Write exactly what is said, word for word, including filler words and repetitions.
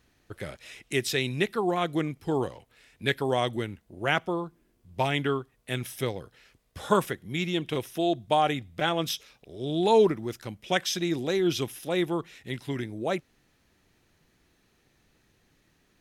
It's a Nicaraguan puro, Nicaraguan wrapper, binder, and filler. Perfect medium to full-bodied balance, loaded with complexity, layers of flavor, including white